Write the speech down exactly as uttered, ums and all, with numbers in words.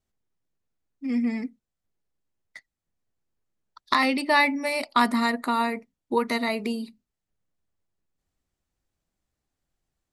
हम्म। ID card में आधार card, voter ID.